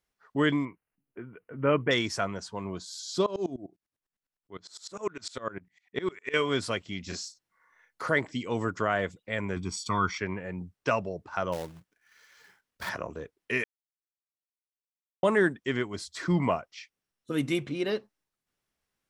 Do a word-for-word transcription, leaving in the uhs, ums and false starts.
when the bass on this one was so was so distorted. It it was like you just crank the overdrive and the distortion and double pedaled pedaled it. It wondered if it was too much. So they D P'd it?